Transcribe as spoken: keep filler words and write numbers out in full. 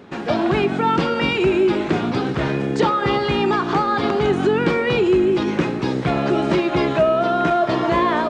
Away from me, don't leave my heart in misery. 'Cause if you go, then I